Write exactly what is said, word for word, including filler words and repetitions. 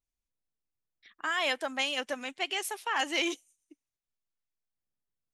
Ah, eu também, eu também peguei essa fase aí.